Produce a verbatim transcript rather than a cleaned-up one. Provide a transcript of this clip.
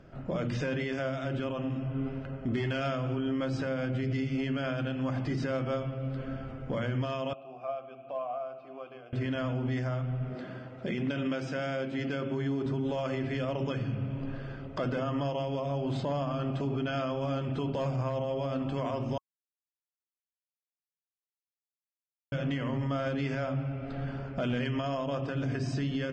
وأكثرها أجرا بناء المساجد إيمانا واحتسابا، وعمارتها بالطاعات والاعتناء بها، فإن المساجد بيوت الله في أرضه، قد أمر وأوصى أن تبنى وأن تطهر وأن تعظم عمارها العمارة الحسية